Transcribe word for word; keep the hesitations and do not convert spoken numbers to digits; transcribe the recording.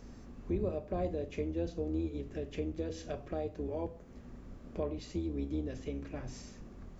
We will apply the changes only if the changes apply to all policies within the same class.